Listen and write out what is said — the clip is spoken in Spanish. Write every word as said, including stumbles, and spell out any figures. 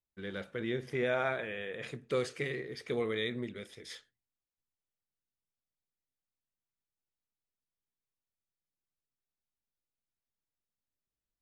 De la experiencia, eh, Egipto es que, es que volvería a ir mil veces.